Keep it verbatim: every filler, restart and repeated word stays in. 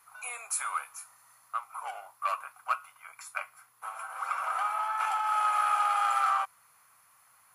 Into it. I'm cold-blooded. What did you expect?